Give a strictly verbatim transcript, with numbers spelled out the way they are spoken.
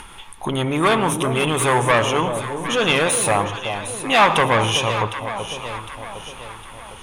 Ku niemiłemu zdumieniu zauważył, że nie jest sam. Miał towarzysza pod